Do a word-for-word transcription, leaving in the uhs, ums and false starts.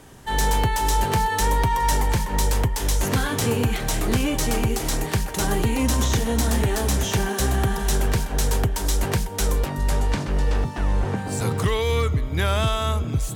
Смотри, летит к твоей душе моя душа. Закрой меня.